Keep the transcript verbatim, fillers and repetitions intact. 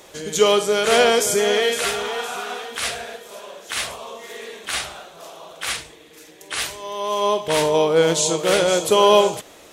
جز رسید با عشق تو